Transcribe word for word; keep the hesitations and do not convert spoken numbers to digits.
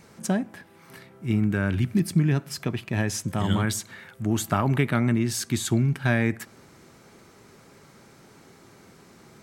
Zeit. In der Liebnitzmühle hat das, glaube ich, geheißen damals, ja. wo es darum gegangen ist, Gesundheit